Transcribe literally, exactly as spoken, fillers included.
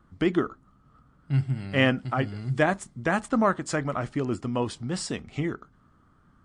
bigger. Mm-hmm, and mm-hmm. I that's that's the market segment I feel is the most missing here.